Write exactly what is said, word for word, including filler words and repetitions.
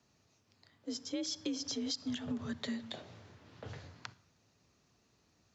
здесь и здесь не работает